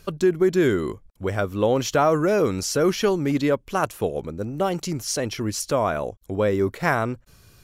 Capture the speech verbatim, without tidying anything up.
What did we do? We have launched our own social media platform in the nineteenth century style, where you can